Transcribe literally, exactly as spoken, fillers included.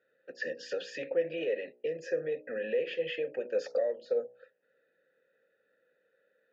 Subsequently, had an intimate relationship with the sculptor.